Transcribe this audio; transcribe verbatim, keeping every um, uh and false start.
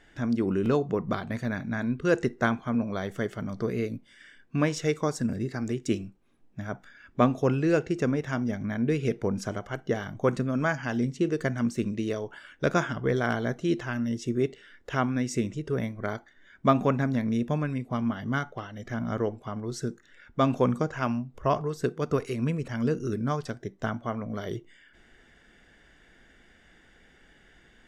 ทำอยู่หรือโลกบทบาทในขณะนั้นเพื่อติดตามความหลงใหลใฝ่ฝันของตัวเองไม่ใช่ข้อเสนอที่ทำได้จริงนะครับบางคนเลือกที่จะไม่ทำอย่างนั้นด้วยเหตุผลสารพัดอย่างคนจำนวนมากหาเลี้ยงชีพด้วยการทำสิ่งเดียวแล้วก็หาเวลาและที่ทางในชีวิตทำในสิ่งที่ตัวเองรักบางคนทำอย่างนี้เพราะมันมีความหมายมากกว่าในทางอารมณ์ความรู้สึกบางคนก็ทำเพราะรู้สึกว่าตัวเองไม่มีทางเลือกอื่นนอกจากติดตามความหลงใหล